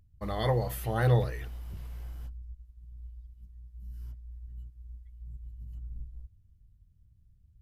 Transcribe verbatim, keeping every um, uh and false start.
On Ottawa, finally.